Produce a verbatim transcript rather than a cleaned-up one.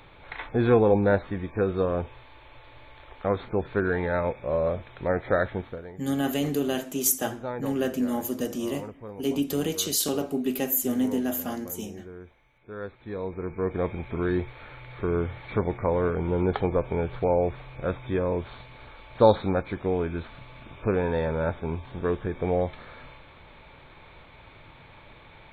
These are a little messy because uh, I was still figuring out uh, my retraction settings. Non avendo l'artista nulla di nuovo da dire, l'editore cessò la pubblicazione della fanzine. There are S T Ls that are broken up in three for triple color, and then this one's up into twelve S T Ls. It's all symmetrical. You just put it in A M S and rotate them all.